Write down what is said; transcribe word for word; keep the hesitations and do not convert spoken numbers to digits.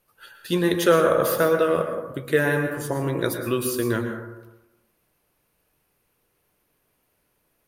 Teenager Felder began performing as a blues singer.